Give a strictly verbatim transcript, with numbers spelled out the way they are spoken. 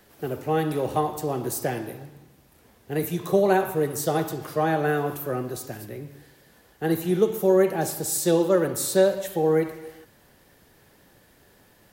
and applying your heart to understanding, and if you call out for insight and cry aloud for understanding, and if you look for it as for silver and search for it